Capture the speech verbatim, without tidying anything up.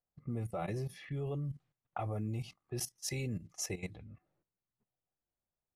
Beweise führen, aber nicht bis zehn zählen.